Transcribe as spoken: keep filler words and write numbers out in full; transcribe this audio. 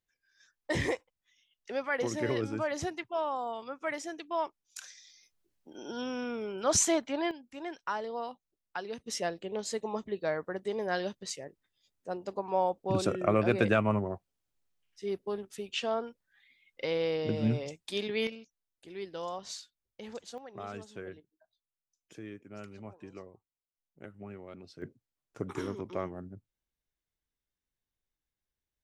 Me ¿Por qué parece, vos me decís? parecen tipo, me parecen tipo, mm, no sé, tienen, tienen algo, algo especial, que no sé cómo explicar, pero tienen algo especial. Tanto como No sé, Pulp, algo que te ok, llama, no. sí, Pulp Fiction, Ujú. eh, Kill Bill, Kill Bill dos, es bu- son Ay, buenísimas sí, sus películas, sí, tiene el son mismo buenísimas. estilo. Es muy bueno, sí. Te entiendo totalmente.